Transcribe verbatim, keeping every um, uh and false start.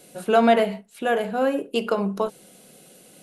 Flores, flores hoy y composta